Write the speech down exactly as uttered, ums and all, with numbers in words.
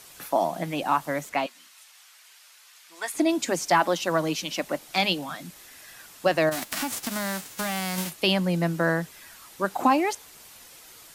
full in the author's guidance. Listening to establish a relationship with anyone, whether a customer, friend, family member, requires